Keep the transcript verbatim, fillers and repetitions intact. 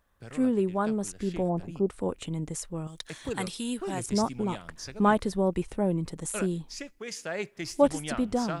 Truly, one must be born to good fortune in this world, and he who has not luck might as well be thrown into the sea. What is to be done?